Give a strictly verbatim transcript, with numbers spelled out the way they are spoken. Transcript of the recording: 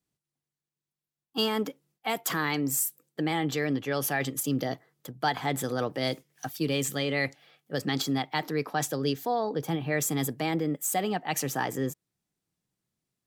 And at times, the manager and the drill sergeant seemed to, to butt heads a little bit. A few days later, it was mentioned that at the request of Lee Full, Lieutenant Harrison has abandoned setting up exercises